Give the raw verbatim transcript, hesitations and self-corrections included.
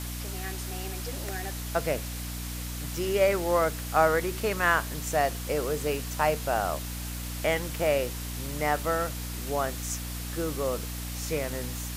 DeMann's name and didn't learn it. Okay. D A Rourke already came out and said it was a typo. N K never once Googled Shannon's